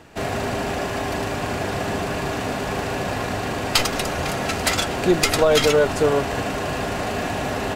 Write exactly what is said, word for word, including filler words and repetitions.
Keep the flight director.